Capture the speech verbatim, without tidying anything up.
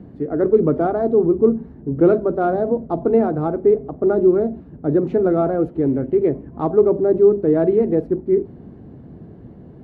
अगर कोई बता रहा है तो बिल्कुल गलत बता रहा है, वो अपने आधार पे अपना जो है अजम्पशन लगा रहा है उसके अंदर, ठीक है। आप लोग अपना जो तैयारी है डेस्क्रिप्टिव